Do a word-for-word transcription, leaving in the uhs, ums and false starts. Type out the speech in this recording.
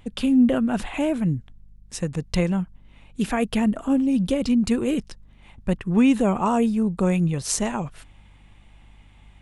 "The kingdom of heaven," said the tailor, "if I can only get into it. But whither are you going yourself?"